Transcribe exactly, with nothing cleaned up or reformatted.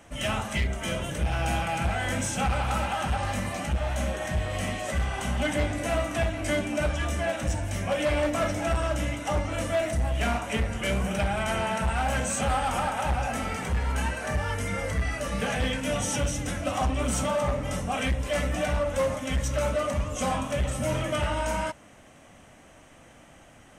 Ja, ik wil blij zijn. Je kunt wel denken dat je bent, maar jij mag naar die andere bent. Ja, ik wil blij zijn. De ene zus, de andere zo, maar ik ken jou ook niks cadeau. Zo'n niks voor mij.